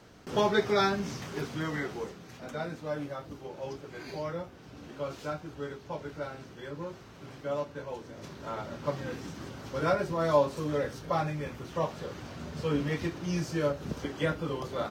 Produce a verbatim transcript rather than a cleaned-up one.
Public lands is where we're going, and that is why we have to go out a bit further, because that is where the public land is available to develop the housing uh, communities. But that is why also we're expanding the infrastructure, so we make it easier to get to those lands.